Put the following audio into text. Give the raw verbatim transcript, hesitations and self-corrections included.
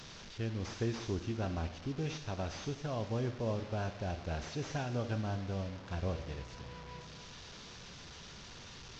که نسخه صوتی و مکتوبش توسط آقای باربر در دسترس علاقه‌مندان قرار گرفته.